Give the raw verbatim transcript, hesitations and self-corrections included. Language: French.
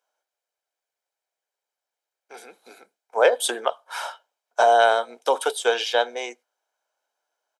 Mmh mh, mmh mh. Ouais, absolument. Hem, donc toi, tu as jamais